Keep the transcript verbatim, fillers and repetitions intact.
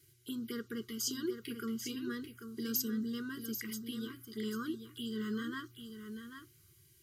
Interpretación que confirman los emblemas de Castilla, León y Granada